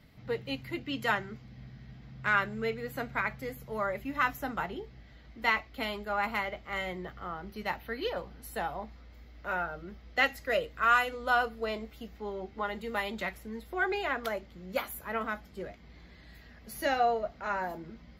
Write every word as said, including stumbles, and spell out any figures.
but it could be done um, maybe with some practice, or if you have somebody that can go ahead and um, do that for you. So um, that's great. I love when people want to do my injections for me. I'm like, yes, I don't have to do it. So um,